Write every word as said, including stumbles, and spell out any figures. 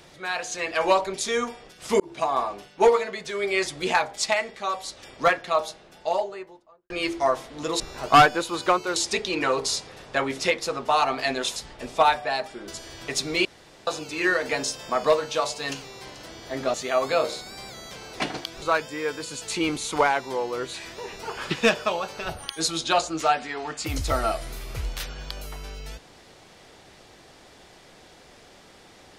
It's Madison, and welcome to Food Pong. What we're going to be doing is we have ten cups, red cups, all labeled underneath our little... Alright, this was Gunther's sticky notes that we've taped to the bottom, and there's and five bad foods. It's me, cousin Dieter, against my brother Justin, and go see how it goes. This idea, this is Team Swag Rollers. This was Justin's idea, we're Team Turn Up.